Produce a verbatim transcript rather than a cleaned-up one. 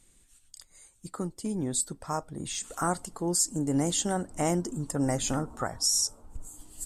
He continues to publish articles in the national and international press.